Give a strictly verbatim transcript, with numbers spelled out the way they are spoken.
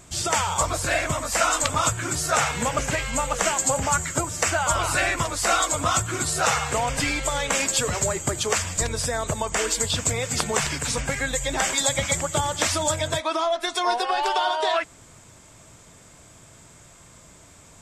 Mama say, mama sa, mama kusa. Mama say, mama sa, mama kusa. Mama say, mama sa, mama kusa. Naughty by nature and white by choice. And the sound of my voice makes your panties moist. Cause I'm bigger, licking happy like a cake with all just so like a tank with all of this.